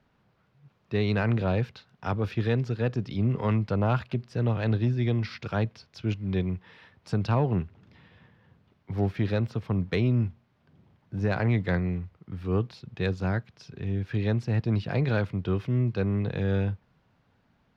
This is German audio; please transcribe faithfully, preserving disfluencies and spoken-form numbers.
der ihn angreift, aber Firenze rettet ihn und danach gibt es ja noch einen riesigen Streit zwischen den Zentauren, wo Firenze von Bane sehr angegangen wird, der sagt, äh, Firenze hätte nicht eingreifen dürfen, denn äh,